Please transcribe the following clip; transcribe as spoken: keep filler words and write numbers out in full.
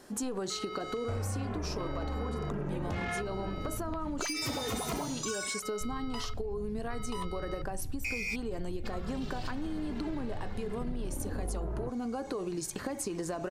Девочки, которые всей душой подходят к любимому делу. По словам учителя истории и обществознания школы номер один города Каспийска Елены Яковенко, они и не думали о первом месте, хотя упорно готовились и хотели забрать